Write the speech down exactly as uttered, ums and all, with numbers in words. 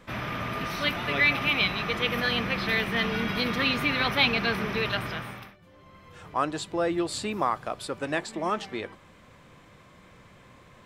It's like the Grand Canyon. You could take a million pictures, and until you see the real thing, it doesn't do it justice. On display, you'll see mock-ups of the next launch vehicle.